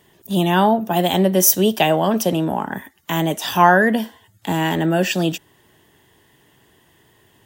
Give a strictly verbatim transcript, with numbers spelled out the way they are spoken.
you know, by the end of this week, I won't anymore. And it's hard and emotionally